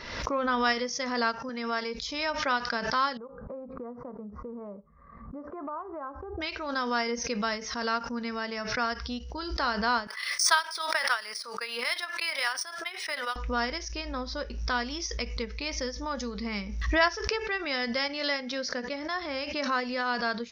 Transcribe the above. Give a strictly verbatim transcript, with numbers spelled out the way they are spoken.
Corona virus से हलाक होने वाले छह अफराद का ताल्लुक एज केयर सेटिंग से है, जिसके बाद रियासत में कोरोना वायरस के बाइस हलाक होने वाले अफराद की कुल तादाद सात सौ पैंतालीस हो गई है, जबकि रियासत में फिल वक्त वायरस के नौ सौ इकतालीस एक्टिव केसेस मौजूद हैं। रियासत के प्रीमियर डैनियल एंड्रूज का कहना है कि हालिया आदाद